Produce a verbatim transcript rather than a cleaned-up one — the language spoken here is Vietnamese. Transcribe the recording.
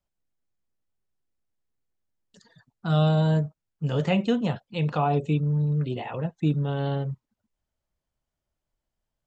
Ờ, Nửa tháng trước nha, em coi phim địa đạo đó, phim ờ,